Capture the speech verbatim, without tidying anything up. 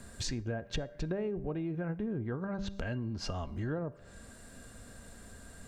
receive that check today. What are you going to do? You're going to spend some. You're going to